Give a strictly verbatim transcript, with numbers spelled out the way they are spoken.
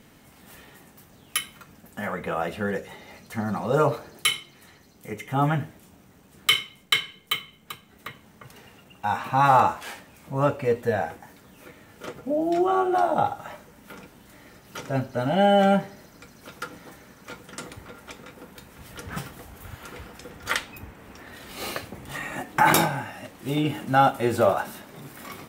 There we go. I heard it turn a little. It's coming. Aha! Look at that. Voila! Dun, dun, dun. The nut is off.